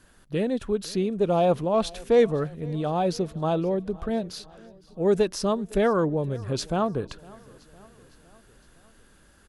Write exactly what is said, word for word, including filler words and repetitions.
Then it would seem that I have lost favor in the eyes of my lord the prince, or that some fairer woman has found it."